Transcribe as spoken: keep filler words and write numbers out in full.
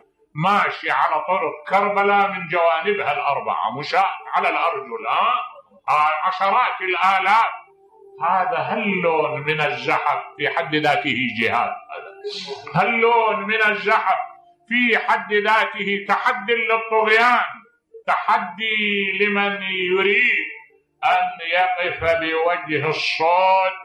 ماشي على طرق كربلاء من جوانبها الأربعة، مشاة على الأرجل، ها عشرات الآلاف. هذا هاللون من الزحف في حد ذاته جهاد، هذا هاللون من الزحف في حد ذاته تحدي للطغيان، تحدي لمن يريد أن يقف بوجه الصوت